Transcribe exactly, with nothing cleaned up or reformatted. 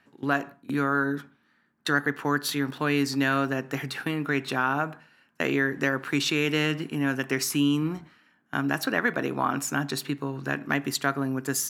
let your direct reports, your employees know that they're doing a great job, that you're they're appreciated, you know, that they're seen. Um, that's what everybody wants, not just people that might be struggling with this